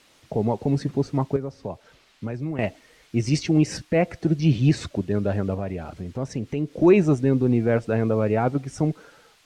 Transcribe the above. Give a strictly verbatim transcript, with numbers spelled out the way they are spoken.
como, como se fosse uma coisa só. Mas não é. Existe um espectro de risco dentro da renda variável. Então, assim, tem coisas dentro do universo da renda variável que são